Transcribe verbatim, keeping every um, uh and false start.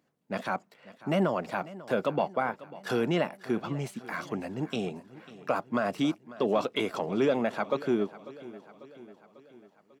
นะครับแน่นอนครับเธอก็บอกว่าเธอนี่แหละคือพระเมสสิอาคนนั้นนั่นเองกลับมาที่ตัวเอกของเรื่องนะครับก็คือ